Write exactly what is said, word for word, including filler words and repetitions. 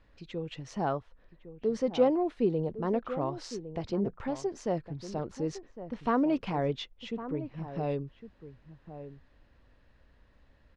George herself, there was a general feeling at Manor Cross that in the present circumstances the family carriage should bring her home.